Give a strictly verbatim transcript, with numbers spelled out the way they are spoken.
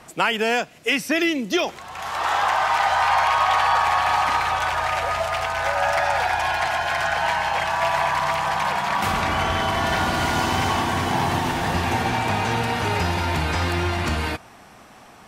Snyder et Céline Dion.